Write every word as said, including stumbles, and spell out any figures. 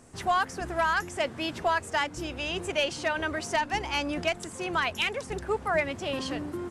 Beach Walks with Rox at beach walks dot t v. Today's show number seven, and you get to see my Anderson Cooper imitation.